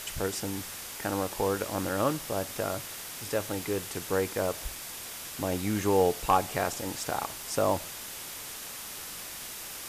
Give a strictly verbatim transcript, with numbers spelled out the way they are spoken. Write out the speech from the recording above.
each person kind of record on their own, but uh, it's definitely good to break up my usual podcasting style. So